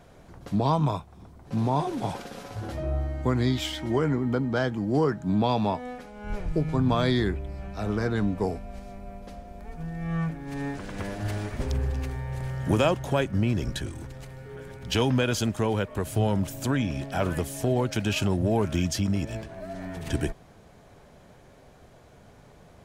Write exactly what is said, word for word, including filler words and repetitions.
Mama, Mama. When he when that word, Mama, opened my ears, I let him go. Without quite meaning to, Joe Medicine Crow had performed three out of the four traditional war deeds he needed to be